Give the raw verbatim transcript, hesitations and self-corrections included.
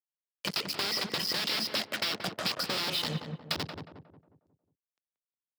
Its use is suggested by approximation.